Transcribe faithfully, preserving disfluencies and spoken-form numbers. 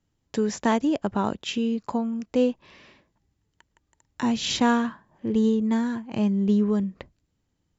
to study about Chee Kong Tet, Aisyah Lyana and Lee Wen